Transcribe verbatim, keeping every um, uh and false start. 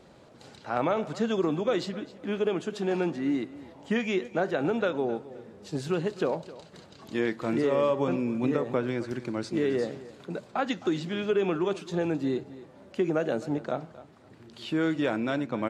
다만 구체적으로 누가 이십일 그램을 추천했는지 기억이 나지 않는다고 진술을 했죠. 예, 간사본 예, 문답 예, 과정에서 그렇게 말씀드렸습니다. 예, 예. 근데 아직도 이십일 그램을 누가 추천했는지 기억이 나지 않습니까? 기억이 안 나니까 말